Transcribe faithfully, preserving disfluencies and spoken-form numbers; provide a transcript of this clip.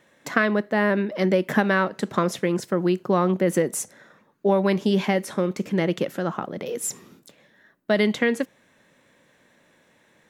time with them and they come out to Palm Springs for week-long visits, or when he heads home to Connecticut for the holidays. But in terms of